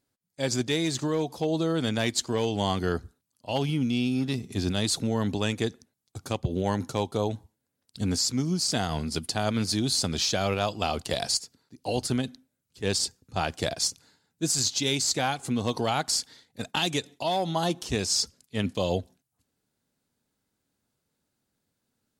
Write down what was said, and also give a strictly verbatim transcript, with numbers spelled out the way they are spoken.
As the days grow colder and the nights grow longer, all you need is a nice warm blanket, a cup of warm cocoa, and the smooth sounds of Tom and Zeus on the Shout It Out Loudcast, the ultimate Kiss podcast. This is Jay Scott from The Hook Rocks, and I get all my Kiss info